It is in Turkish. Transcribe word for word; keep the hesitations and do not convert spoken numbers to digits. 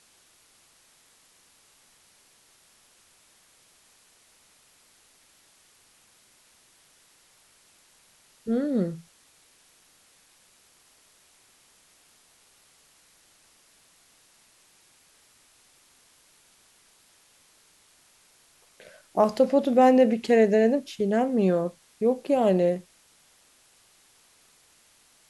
Hmm. Ahtapotu ben de bir kere denedim. Çiğnenmiyor. Yok yani.